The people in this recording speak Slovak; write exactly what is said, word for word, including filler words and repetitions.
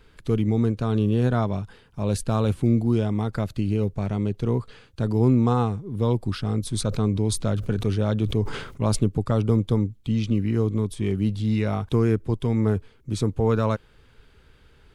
ktorý momentálne nehráva, ale stále funguje a maká v tých jeho parametroch, tak on má veľkú šancu sa tam dostať, pretože Aďo to vlastne po každom tom týždni vyhodnocuje, vidí a to je potom, by som povedal,